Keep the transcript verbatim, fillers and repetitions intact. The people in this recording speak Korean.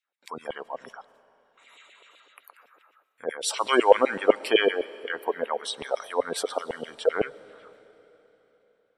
논의하려고 합니다. 네, 사도 요한은 이렇게 고민하고 있습니다. 요한일서 사 장 일 절